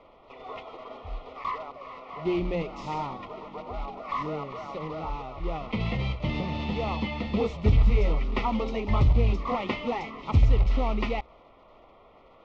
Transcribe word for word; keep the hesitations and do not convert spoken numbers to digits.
Remix, high. Yeah, so live, yo. Yo, what's the deal? I'ma lay my game quite flat. I sip cognac.